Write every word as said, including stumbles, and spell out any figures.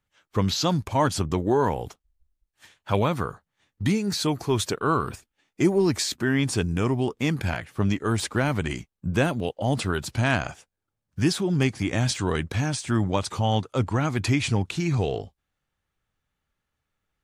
from some parts of the world. However, being so close to Earth, it will experience a notable impact from the Earth's gravity that will alter its path. This will make the asteroid pass through what's called a gravitational keyhole.